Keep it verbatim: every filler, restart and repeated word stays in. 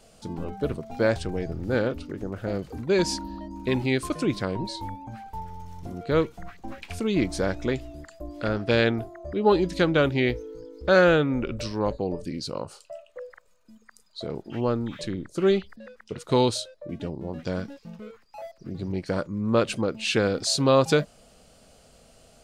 A bit of a better way than that. We're going to have this in here for three times. There we go. Three exactly. And then we want you to come down here and drop all of these off. So one, two, three. But of course, we don't want that. We can make that much, much uh, smarter.